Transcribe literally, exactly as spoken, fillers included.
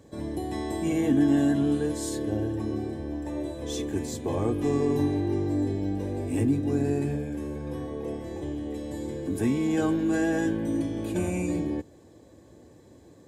In an endless sky, she could sparkle anywhere. The young man came